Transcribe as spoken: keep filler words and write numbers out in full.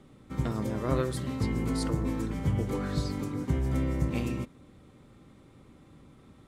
Um, my brother was dancing in the store with a horse. And